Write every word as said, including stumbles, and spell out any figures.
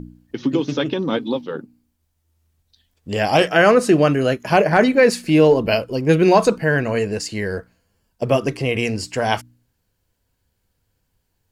If we go second, I'd love Vert. Yeah, I, I honestly wonder, like, how how do you guys feel about, like, there's been lots of paranoia this year about the Canadiens draft.